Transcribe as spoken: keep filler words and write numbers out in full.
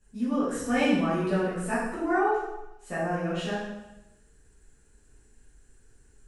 You will explain why you don't accept the world? Said Alyosha.